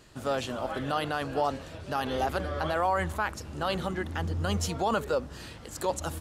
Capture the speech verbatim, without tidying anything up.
version of the nine ninety-one nine eleven, and there are in fact nine hundred ninety-one of them. It's got a